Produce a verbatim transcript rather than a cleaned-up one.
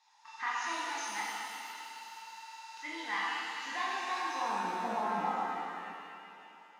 発車いたします。次は燕三条に停まります。